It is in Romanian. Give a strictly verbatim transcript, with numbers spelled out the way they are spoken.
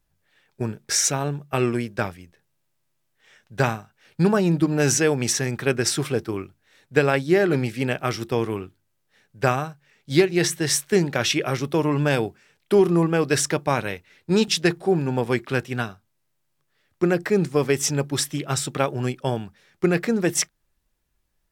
Un psalm al lui David. Da, numai în Dumnezeu mi se încrede sufletul, de la El îmi vine ajutorul. Da, El este stânca și ajutorul meu, turnul meu de scăpare, nici de cum nu mă voi clătina. Până când vă veți năpusti asupra unui om? Până când veți